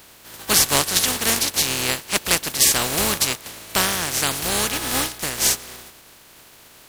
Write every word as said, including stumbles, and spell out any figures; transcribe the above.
os votos de um grande dia, repleto de saúde, paz, amor e muitas